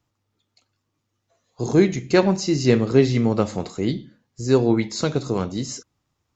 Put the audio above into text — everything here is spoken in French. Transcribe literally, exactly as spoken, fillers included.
Rue du quarante-sixième Régiment d'Infanterie, zéro huit, cent quatre-vingt-dix